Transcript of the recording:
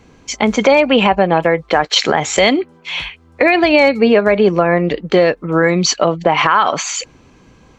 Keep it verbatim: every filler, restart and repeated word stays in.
And today we have another Dutch lesson. Earlier, we already learned the rooms of the house.